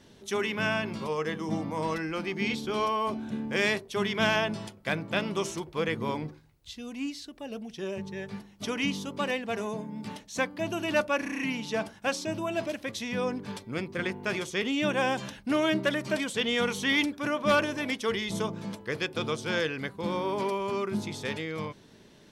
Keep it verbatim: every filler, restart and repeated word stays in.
Chorimán, por el humo lo diviso, es Chorimán cantando su pregón. Chorizo para la muchacha, chorizo para el varón, sacado de la parrilla, asado a la perfección. No entra al estadio, señora, no entra al estadio, señor, sin probar de mi chorizo, que de todos el mejor, sí, señor.